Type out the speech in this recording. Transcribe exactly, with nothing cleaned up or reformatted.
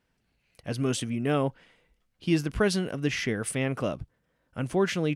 As most of you know, he is the president of the Cher fan club. Unfortunately,